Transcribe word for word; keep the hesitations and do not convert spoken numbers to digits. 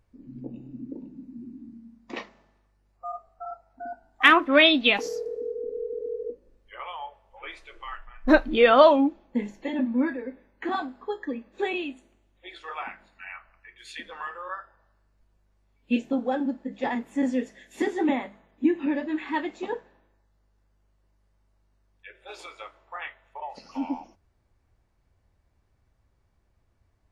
Outrageous. Yo, police department. Yo. There's been a murder. Come, quickly, please. Please relax, ma'am. Did you see the murderer? He's the one with the giant scissors. Scissor Man. You've heard of him, haven't you? If this is a prank phone call...